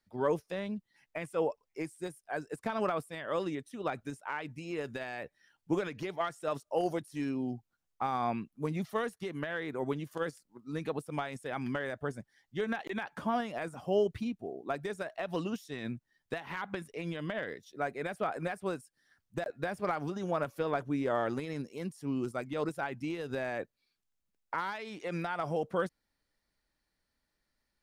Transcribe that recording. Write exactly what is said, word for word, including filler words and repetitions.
growth thing. And so it's this, it's kind of what I was saying earlier too, like this idea that we're going to give ourselves over to, um, when you first get married or when you first link up with somebody and say, I'm gonna marry that person, you're not, you're not coming as whole people. Like there's an evolution that happens in your marriage. Like, and that's what, and that's what's, that, that's what I really want to feel like we are leaning into is like, yo, this idea that I am not a whole person.